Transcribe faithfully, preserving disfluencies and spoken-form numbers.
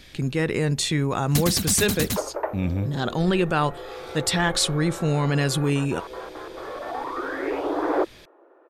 can get into uh, more specifics, mm-hmm. not only about the tax reform, and as we